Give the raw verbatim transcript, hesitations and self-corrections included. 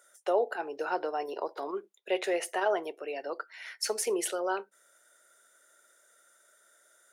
stovkami dohadovaní o tom, prečo je stále neporiadok, som si myslela,